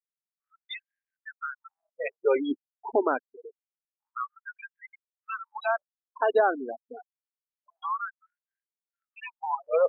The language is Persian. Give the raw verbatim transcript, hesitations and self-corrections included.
احیایی کمک کنه. معمولا هدر میرفتن.